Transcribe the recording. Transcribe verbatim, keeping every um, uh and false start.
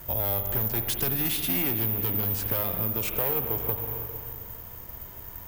O piąta czterdzieści jedziemy do Gdańska do szkoły, bo